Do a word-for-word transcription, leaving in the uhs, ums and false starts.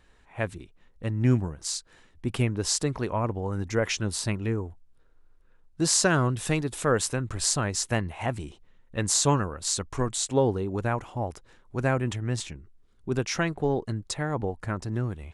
heavy and numerous, became distinctly audible in the direction of Saint Leu. This sound, faint at first, then precise, then heavy and sonorous, approached slowly, without halt, without intermission, with a tranquil and terrible continuity.